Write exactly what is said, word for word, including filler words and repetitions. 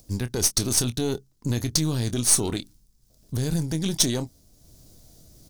എന്റെ test result negative ആയതിൽ sorry. വേറെ എന്തെങ്കിലും ചെയ്യാം.